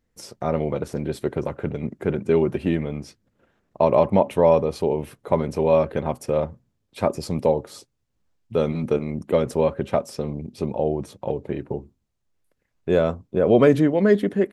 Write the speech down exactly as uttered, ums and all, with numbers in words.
animal medicine just because I couldn't couldn't deal with the humans. I'd I'd much rather sort of come into work and have to chat to some dogs than than go into work and chat to some some old old people. Yeah, yeah. What made you what made you pick